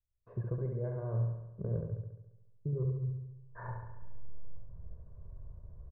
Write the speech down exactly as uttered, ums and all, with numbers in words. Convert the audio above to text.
Se sobre guerra, né? Não.